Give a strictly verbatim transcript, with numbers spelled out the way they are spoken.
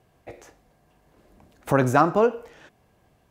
For example,